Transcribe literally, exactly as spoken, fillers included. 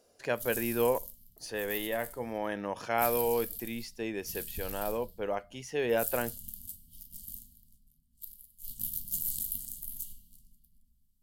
que ha perdido se veía como enojado, triste y decepcionado, pero aquí se veía tranquilo.